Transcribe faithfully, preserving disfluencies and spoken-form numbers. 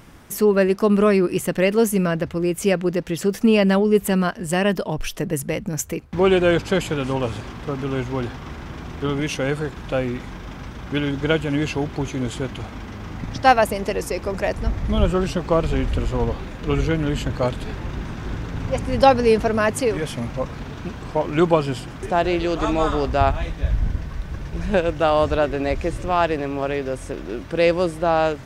su u velikom broju i sa predlozima da policija bude prisutnija na ulicama zarad opšte bezbednosti. Bolje da još češće da dolaze, to je bilo još bolje. Bilo više efekta i bili građani više upućeni u sve to. Šta vas interesuje konkretno? Mene za lične karte interesovalo, produženje lične karte. Jeste li dobili informaciju? Jesam, ljubazni su. Stariji ljudi mogu da, da odrade neke stvari, ne moraju da se prevoz da